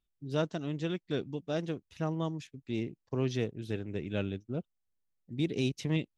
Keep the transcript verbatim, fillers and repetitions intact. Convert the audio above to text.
Zaten öncelikle bu bence planlanmış bir, bir proje üzerinde ilerlediler. Bir eğitimi